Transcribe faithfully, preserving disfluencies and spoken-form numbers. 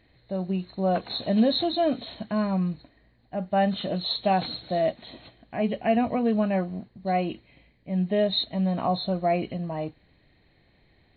the week looks. And this isn't um, a bunch of stuff that I, I don't really want to write in this and then also write in my